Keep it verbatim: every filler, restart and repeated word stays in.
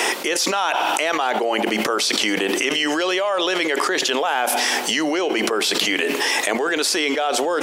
It's not, am I going to be persecuted? If you really are living a Christian life, you will be persecuted. And we're going to see in God's Word